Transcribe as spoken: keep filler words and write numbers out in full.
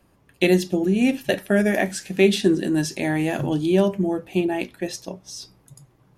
It is believed that further excavations in this area will yield more painite crystals.